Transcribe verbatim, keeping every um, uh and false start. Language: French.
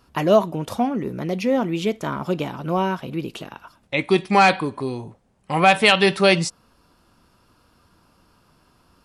Alors Gontran, le manager, lui jette un regard noir et lui déclare « Écoute-moi, Coco, on va faire de toi une